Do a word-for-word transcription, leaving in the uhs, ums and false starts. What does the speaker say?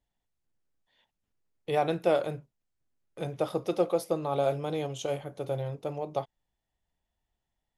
يعني انت انت انت خطتك اصلا على المانيا مش اي حتة تانية، يعني انت موضح.